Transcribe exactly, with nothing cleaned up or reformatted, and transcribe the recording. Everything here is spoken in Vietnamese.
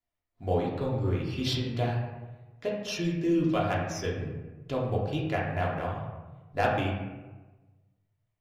Mỗi con người khi sinh ra, cách suy tư và hành xử trong một khía cạnh nào đó đã bị